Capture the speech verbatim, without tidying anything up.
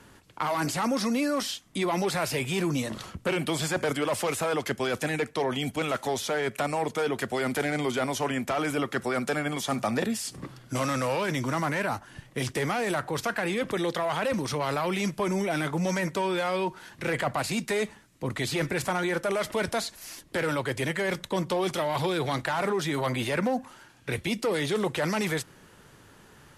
Avanzamos unidos y vamos a seguir uniendo. Pero entonces se perdió la fuerza de lo que podía tener Héctor Olimpo en la costa norte, de lo que podían tener en los llanos orientales, de lo que podían tener en los Santanderes. No, no, no, de ninguna manera. El tema de la costa Caribe, pues lo trabajaremos. Ojalá Olimpo en, un, en algún momento dado recapacite, porque siempre están abiertas las puertas, pero en lo que tiene que ver con todo el trabajo de Juan Carlos y de Juan Guillermo, repito, ellos lo que han manifestado